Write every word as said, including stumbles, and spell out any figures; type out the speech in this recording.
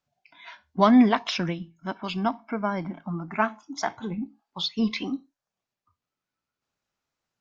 One luxury that was not provided on the Graz Zeppelin was heating.